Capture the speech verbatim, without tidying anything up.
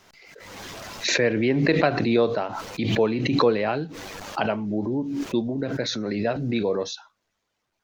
Ferviente patriota y político leal, Aramburu tuvo una personalidad vigorosa.